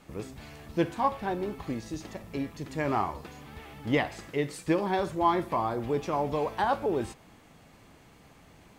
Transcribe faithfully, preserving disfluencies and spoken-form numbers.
the talk time increases to eight to ten hours. Yes, it still has Wi-Fi, which although Apple is